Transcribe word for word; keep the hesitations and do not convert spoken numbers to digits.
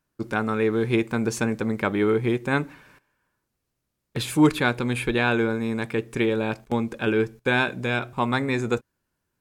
utána lévő héten, de szerintem inkább jövő héten. És furcsáltam is, hogy előlnének egy trailert pont előtte, de ha megnézed a